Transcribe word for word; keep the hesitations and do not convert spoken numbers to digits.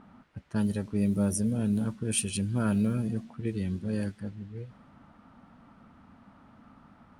Atangira guhimbaza Imana akoresheje impano yo kuririmba yagabiwe.